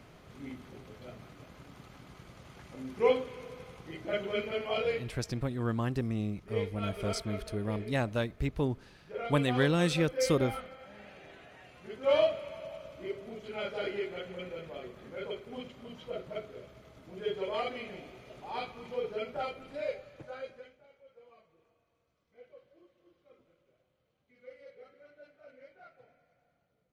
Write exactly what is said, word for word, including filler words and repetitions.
Interesting point. You're reminding me of when I first moved to Iran. Yeah, they, people, when they realize you're sort of